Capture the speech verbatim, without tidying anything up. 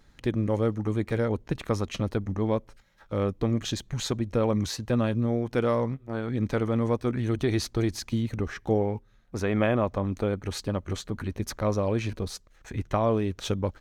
ty nové budovy, které od teďka začnete budovat, tomu přizpůsobíte, ale musíte najednou teda intervenovat i do těch historických, do škol, zejména tam to je prostě naprosto kritická záležitost. V Itálii třeba